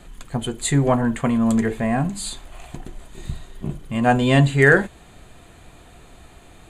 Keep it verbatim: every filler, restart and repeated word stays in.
Comes with two one hundred twenty millimeter fans. And on the end here,